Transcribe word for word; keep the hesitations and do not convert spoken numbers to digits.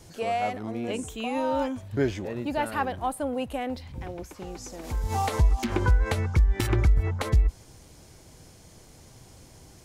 Again on me. Thank you. Visual. Anytime. You guys have an awesome weekend, and we'll see you soon.